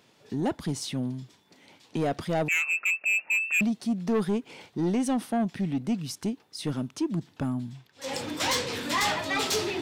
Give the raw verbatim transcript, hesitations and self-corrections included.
la pression. Et après avoir le liquide doré, les enfants ont pu le déguster sur un petit bout de pain.